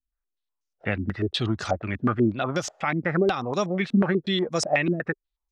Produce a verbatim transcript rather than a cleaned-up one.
werden wir diese Zurückhaltung jetzt überwinden. Aber wir fangen gleich mal an, oder? Willst du noch irgendwie was einleiten?